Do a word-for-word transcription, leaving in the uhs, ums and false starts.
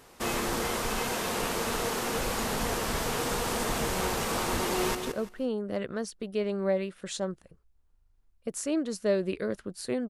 To opine that it must be getting ready for something. It seemed as though the earth would soon